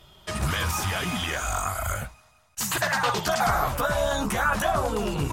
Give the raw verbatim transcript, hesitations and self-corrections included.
Messi Ilha. Celta Pancadão.